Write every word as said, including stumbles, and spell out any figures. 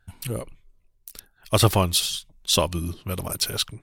Ja. Og så får han så at vide, hvad der var i tasken.